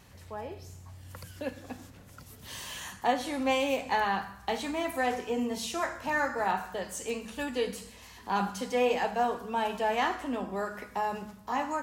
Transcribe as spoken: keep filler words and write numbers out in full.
twice. As you may, uh, as you may have read in the short paragraph that's included um, today about my diaconal work, um, I work